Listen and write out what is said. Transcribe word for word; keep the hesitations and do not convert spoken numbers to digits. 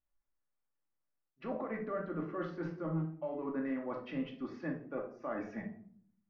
Joker returned to the first system, although the name was changed to Synthesizing.